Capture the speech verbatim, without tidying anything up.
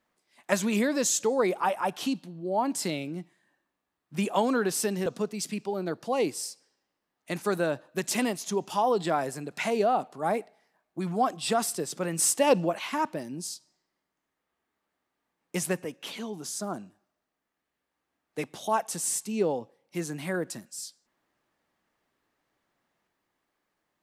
As we hear this story, I, I keep wanting the owner to send him to put these people in their place and for the, the tenants to apologize and to pay up, right? We want justice, but instead what happens is that they kill the son. They plot to steal his inheritance.